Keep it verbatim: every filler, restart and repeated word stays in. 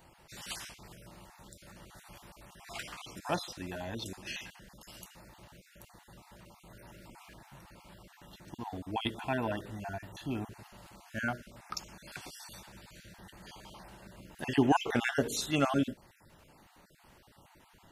The rest of the guys, which a little white highlight in the eye too. Yeah. As you're working, it's, you know,